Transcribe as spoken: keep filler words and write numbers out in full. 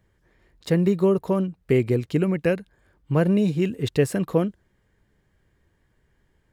ᱪᱚᱱᱰᱤᱜᱚᱲ ᱠᱷᱚᱱ ᱯᱮᱜᱮᱞ ᱠᱤᱞᱳᱢᱤᱴᱟᱨ, ᱢᱚᱨᱱᱤ hill station ᱠᱷᱚᱱ